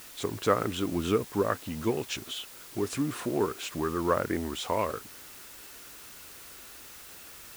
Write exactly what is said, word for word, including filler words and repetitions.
Sometimes it was up rocky gulches, or through forest where the riding was hard.